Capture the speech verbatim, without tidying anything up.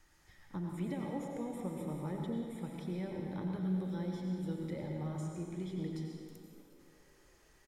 Am Wiederaufbau von Verwaltung, Verkehr und anderen Bereichen wirkte er maßgeblich mit.